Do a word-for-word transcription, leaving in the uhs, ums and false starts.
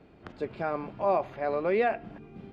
to come off. Hallelujah.